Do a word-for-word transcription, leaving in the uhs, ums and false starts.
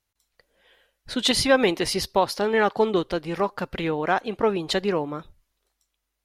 Successivamente si sposta nella condotta di Rocca Priora in provincia di Roma.